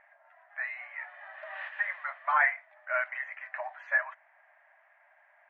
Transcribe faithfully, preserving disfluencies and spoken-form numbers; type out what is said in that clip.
The theme of my uh, music is called The Sailor's